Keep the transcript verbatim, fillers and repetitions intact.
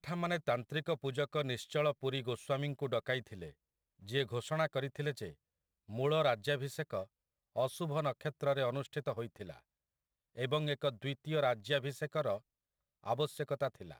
ମରାଠାମାନେ ତାନ୍ତ୍ରିକ ପୂଜକ ନିଶ୍ଚଳ ପୁରୀ ଗୋସ୍ୱାମୀଙ୍କୁ ଡକାଇଥିଲେ, ଯିଏ ଘୋଷଣା କରିଥିଲେ ଯେ ମୂଳ ରାଜ୍ୟାଭିଷେକ ଅଶୁଭ ନକ୍ଷତ୍ରରେ ଅନୁଷ୍ଠିତ ହୋଇଥିଲା ଏବଂ ଏକ ଦ୍ୱିତୀୟ ରାଜ୍ୟାଭିଷେକର ଆବଶ୍ୟକତା ଥିଲା ।